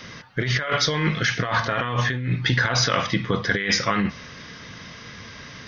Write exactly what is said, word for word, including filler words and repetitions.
Richardson sprach daraufhin Picasso auf die Porträts an.